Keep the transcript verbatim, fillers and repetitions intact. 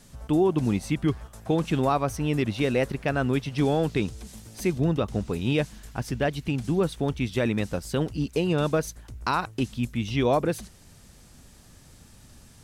Todo o município continuava sem energia elétrica na noite de ontem. Segundo a companhia, a cidade tem duas fontes de alimentação e, em ambas, há equipes de obras